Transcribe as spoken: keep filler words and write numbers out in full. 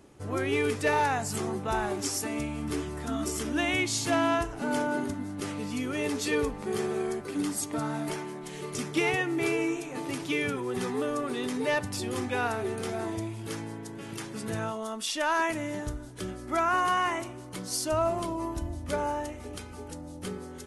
Were you dazzled by the same constellation? Did you and Jupiter conspire to give me? I think you and the moon and Neptune got it right. 'Cause now I'm shining bright, so bright.